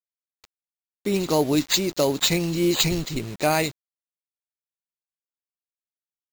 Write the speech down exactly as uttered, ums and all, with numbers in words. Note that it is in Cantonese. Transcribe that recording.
邊個會知道青衣青田街